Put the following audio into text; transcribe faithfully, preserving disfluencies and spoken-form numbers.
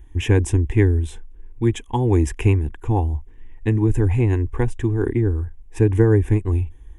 shed some tears, which always came at call, and with her hand pressed to her ear, said very faintly,